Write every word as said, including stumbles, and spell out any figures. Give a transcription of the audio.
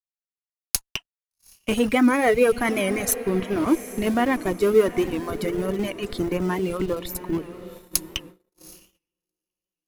E higa mar ariyo kane en e skundno, ne Baraka Jowi odhi limo jonyuolne e kinde mane olor skul.